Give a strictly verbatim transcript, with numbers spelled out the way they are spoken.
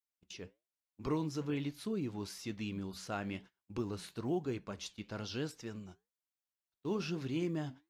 Бронзовое лицо его с седыми усами было строго и почти торжественно. В то же время